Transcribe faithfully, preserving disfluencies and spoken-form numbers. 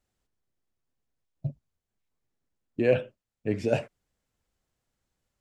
Yeah, exactly.